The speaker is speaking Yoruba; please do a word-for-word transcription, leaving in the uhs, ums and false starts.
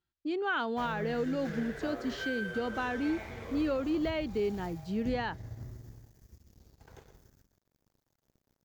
Nínú àwọn ààrẹ ológun tí ó ti ṣe ìjọba rí ní orílẹ̀-èdè Nàìjíríà.